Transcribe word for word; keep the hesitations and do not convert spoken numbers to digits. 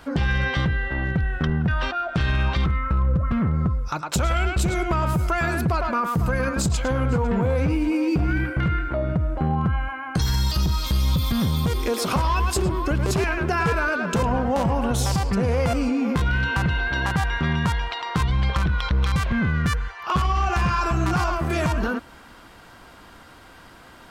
I turned to my friends, but my friends turned away. It's hard to pretend that I don't wanna stay. All out of love in the